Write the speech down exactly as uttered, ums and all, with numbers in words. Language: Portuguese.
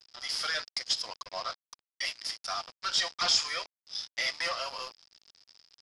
diferente do que estou agora, é inevitável, mas eu acho eu, é meu, é,